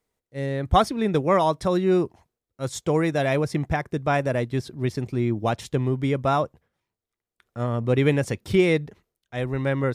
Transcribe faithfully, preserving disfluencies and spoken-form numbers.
and possibly in the world. I'll tell you a story that I was impacted by that I just recently watched a movie about. Uh, but even as a kid, I remember